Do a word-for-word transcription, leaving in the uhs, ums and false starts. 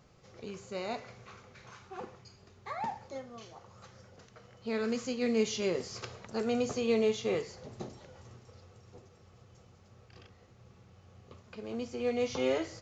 Are you sick? Here, let me see your new shoes. Let me see your new shoes. Can Mimi see your new shoes?